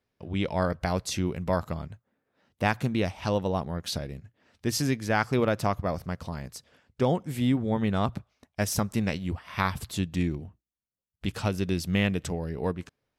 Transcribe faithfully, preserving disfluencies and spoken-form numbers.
we are about to embark on. That can be a hell of a lot more exciting. This is exactly what I talk about with my clients. Don't view warming up as something that you have to do because it is mandatory or because